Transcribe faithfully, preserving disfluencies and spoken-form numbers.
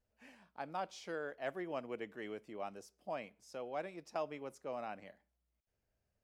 I'm not sure everyone would agree with you on this point, so why don't you tell me what's going on here?